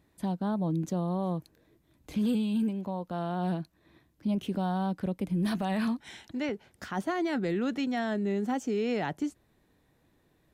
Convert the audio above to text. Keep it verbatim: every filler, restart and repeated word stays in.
사가 먼저 들리는 거가 그냥 귀가 그렇게 됐나 봐요. 근데 가사냐 멜로디냐는 사실 아티스트